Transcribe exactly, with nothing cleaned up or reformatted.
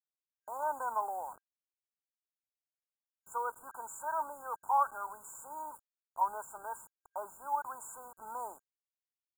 and in the Lord. So if you consider me your partner, receive Onesimus as you would receive me.